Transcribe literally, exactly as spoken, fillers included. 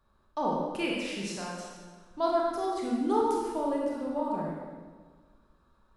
Oh, kid, she said, Mother told you not to fall into the water.